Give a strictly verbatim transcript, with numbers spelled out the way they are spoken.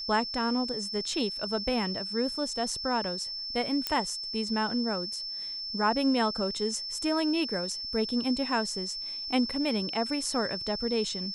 Black Donald is the chief of a band of ruthless desperados that infest these mountain roads, robbing mail coaches, stealing Negroes, breaking into houses, and committing every sort of depredation.